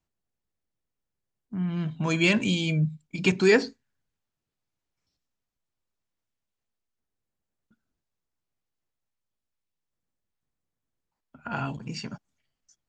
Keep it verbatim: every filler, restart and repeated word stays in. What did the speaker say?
Mm, muy bien. ¿Y, y qué estudias? Ah, buenísima.